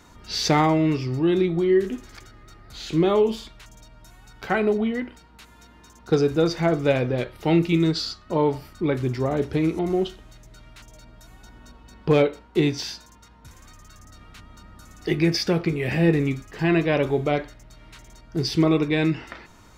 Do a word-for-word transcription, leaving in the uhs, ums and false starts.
Sounds really weird. Smells kind of weird, because it does have that that funkiness of like the dry paint almost, but it's it gets stuck in your head and you kind of gotta go back and smell it again.